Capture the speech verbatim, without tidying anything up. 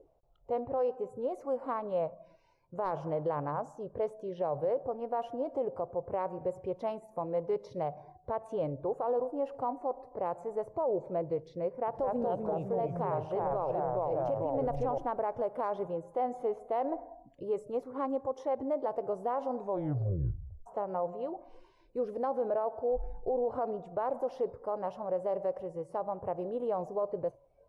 Ten projekt jest niesłychanie ważny dla nas i prestiżowy, ponieważ nie tylko poprawi bezpieczeństwo medyczne pacjentów, ale również komfort pracy zespołów medycznych, ratowników, lekarzy, bo cierpimy na wciąż na brak lekarzy, więc ten system jest niesłychanie potrzebny, dlatego zarząd województwa postanowił już w nowym roku uruchomić bardzo szybko naszą rezerwę kryzysową, prawie milion złotych bez